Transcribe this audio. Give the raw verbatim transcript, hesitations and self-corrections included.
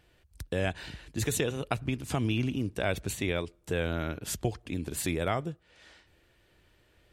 Eh, det ska sägas att min familj inte är speciellt eh, sportintresserad.